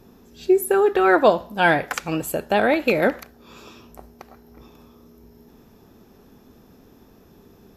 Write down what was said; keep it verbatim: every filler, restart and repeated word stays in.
She's so adorable. All right, so I'm gonna set that right here.